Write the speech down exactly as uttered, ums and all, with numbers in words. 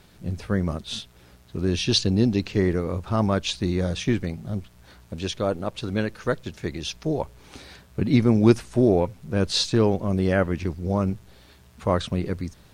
in three months. So there's just an indicator of how much the, uh, excuse me, I'm, I've just gotten up to the minute corrected figures, four. But even with four, that's still on the average of one approximately every